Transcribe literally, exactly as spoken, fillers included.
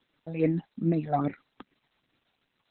Elin Maelor.